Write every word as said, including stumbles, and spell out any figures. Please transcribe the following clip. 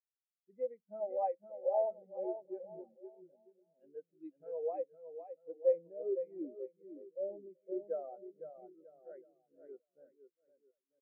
to give eternal life to all who have given them. And this is eternal life, that they know you, the only true God, Jesus Christ, through His Son.